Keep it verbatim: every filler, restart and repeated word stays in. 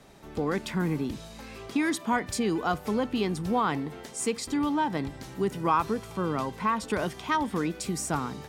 for eternity. Here's part two of Philippians one, six through eleven with Robert Furrow, pastor of Calvary, Tucson.